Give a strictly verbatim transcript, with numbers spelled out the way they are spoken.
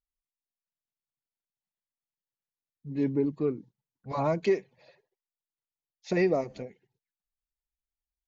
जी बिल्कुल। वहाँ के, सही बात है।